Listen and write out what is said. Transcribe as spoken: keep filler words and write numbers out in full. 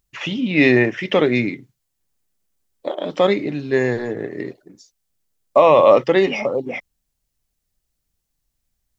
في في طريقين. آه، طريق ال اه آه، طريق الح...